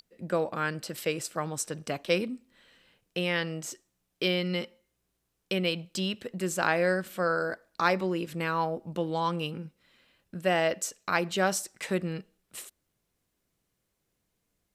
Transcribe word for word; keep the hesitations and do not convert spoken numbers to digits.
go on to face for almost a decade. And in, in a deep desire for, I believe now, belonging, that I just couldn't